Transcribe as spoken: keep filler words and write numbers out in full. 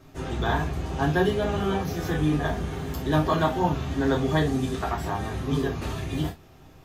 Diba? Ang dali lang naman lang sasabihin na ilang taon ako na nabuhay na hindi kita kasama. Hindi, hindi